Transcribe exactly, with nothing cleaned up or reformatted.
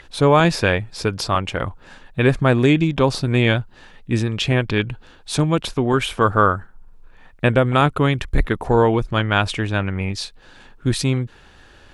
So I say, said Sancho, and if my lady Dulcinea is enchanted, so much the worse for her. And I'm not going to pick a quarrel with my master's enemies, who seem